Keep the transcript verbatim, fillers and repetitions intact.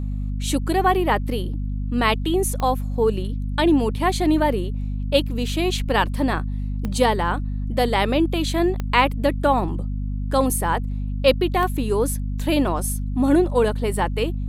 शुक्रवारी रात्री matins of Holy आणि मोठ्या शनिवारी एक विशेष प्रार्थना ज्याला the lamentation at the tomb कंसात एपिटाफिओस थ्रेनोस म्हणून ओळखले जाते